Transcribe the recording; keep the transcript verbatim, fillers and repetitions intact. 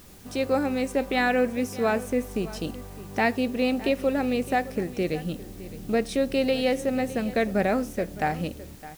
बच्चे को हमेशा प्यार और विश्वास से सींचें ताकि प्रेम के फूल हमेशा खिलते रहें। बच्चों के लिए यह समय संकट भरा हो सकता है।